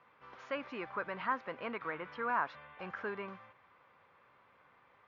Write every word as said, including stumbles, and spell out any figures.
Safety equipment has been integrated throughout, including